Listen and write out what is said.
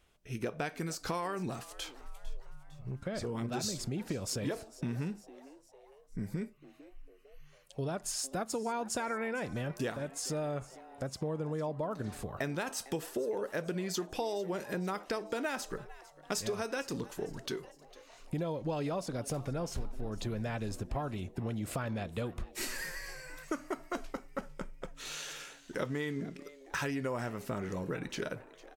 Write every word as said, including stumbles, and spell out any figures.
he got back in his car and left. Okay, so well, that just, makes me feel safe. Yep. Mm-hmm. Mm-hmm. Well, that's that's a wild Saturday night, man. Yeah. That's uh, that's more than we all bargained for. And that's before Ebenezer Paul went and knocked out Ben Askren. I still yeah. had that to look forward to. You know, well, you also got something else to look forward to, and that is the party when you find that dope. I mean, how do you know I haven't found it already, Chad?